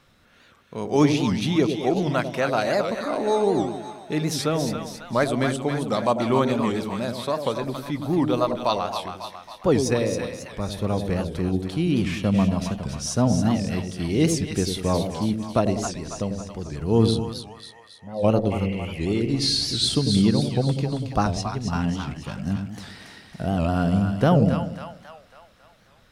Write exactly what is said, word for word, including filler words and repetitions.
Hoje em dia, como naquela época, ou eles são mais ou menos como os da Babilônia mesmo, né? Só fazendo figura lá no palácio. Pois é, pastor Alberto, o que chama a nossa atenção, né, é que esse pessoal que parecia tão poderoso, na hora do vamos ver, eles sumiram como que num passe de mágica, né? Ah, então,